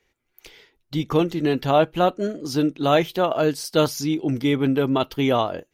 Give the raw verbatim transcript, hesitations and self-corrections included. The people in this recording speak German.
Die Kontinentalplatten sind leichter als das sie umgebende Material.